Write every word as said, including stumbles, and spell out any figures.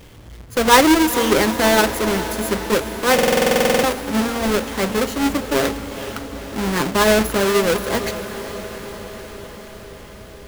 So vitamin C, antioxidant to support mineral-rich hydration support, and that biocellulose extract.